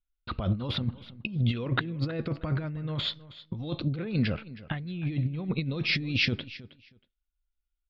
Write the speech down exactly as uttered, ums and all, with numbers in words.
под носом и дергают за этот поганый нос. Вот Грейнджер, они ее днем и ночью ищут.